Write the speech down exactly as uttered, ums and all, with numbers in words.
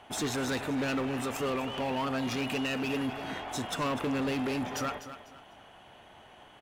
As they come down towards the furlong pole line, Van Zieken now beginning to tie up in the lead, being trapped.